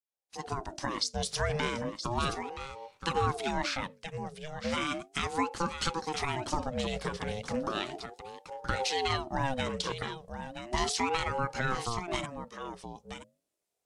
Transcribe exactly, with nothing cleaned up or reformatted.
The Purple Press, those three men, the leader, get more viewership, get more viewership. Every typical giant corporate media company combined. Pacino, Rogan, took out. Those three men are more powerful.